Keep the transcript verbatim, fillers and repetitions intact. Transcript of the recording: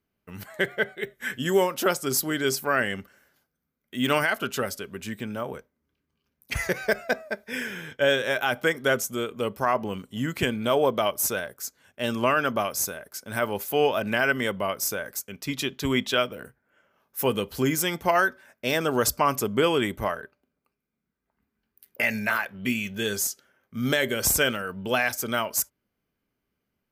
You won't trust the sweetest frame. You don't have to trust it, but you can know it. I think that's the, the problem. You can know about sex and learn about sex and have a full anatomy about sex and teach it to each other for the pleasing part and the responsibility part, and not be this mega center blasting out